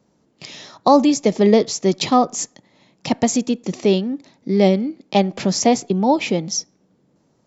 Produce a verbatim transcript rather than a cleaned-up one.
All this develops the child's capacity to think, learn, and process emotions.